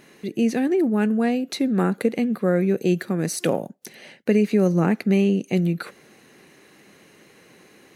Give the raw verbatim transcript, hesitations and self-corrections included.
It is only one way to market and grow your e-commerce store. But if you're like me and you